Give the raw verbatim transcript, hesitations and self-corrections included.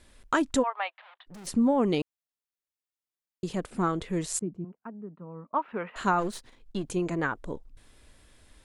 I tore my coat this morning. He had found her sitting at the door of her house eating an apple.